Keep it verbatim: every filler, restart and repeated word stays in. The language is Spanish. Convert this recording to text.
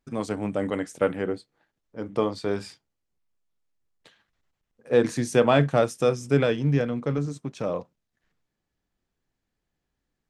no se juntan con extranjeros. Entonces, el sistema de castas de la India, nunca los he escuchado.